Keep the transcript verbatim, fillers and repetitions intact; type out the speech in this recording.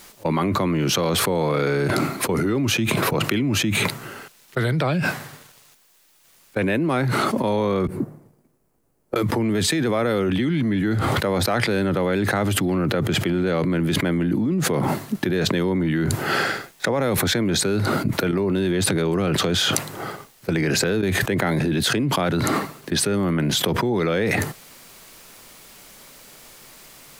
Og mange kommer jo så også for, øh, for at høre musik, for at spille musik. Hvordan dig? Blandt andet mig, og øh, på universitetet var der jo et livligt miljø. Der var startladen, og der var alle kaffestuerne, der blev spillet deroppe. Men hvis man ville uden for det der snævre miljø, så var der jo for eksempel et sted, der lå nede i Vestergade otteoghalvtreds. Der ligger det stadigvæk. Dengang hed det Trinbrættet. Det er et sted, hvor man står på eller af.